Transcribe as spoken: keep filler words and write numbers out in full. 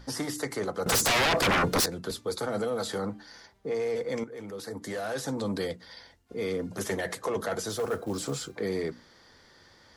insiste que la plata estaba, pero pues en el presupuesto general de la nación, eh, en, en las entidades en donde eh, pues tenía que colocarse esos recursos, eh,